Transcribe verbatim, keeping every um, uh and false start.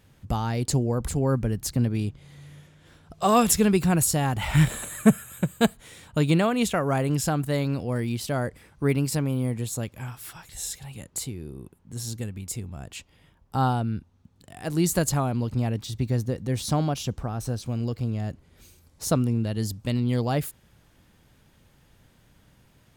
bye to Warped Tour, but it's going to be, oh, it's going to be kind of sad. Like, you know when you start writing something or you start reading something and you're just like, oh, fuck, this is going to get too, this is going to be too much. Um, at least that's how I'm looking at it, just because th- there's so much to process when looking at something that has been in your life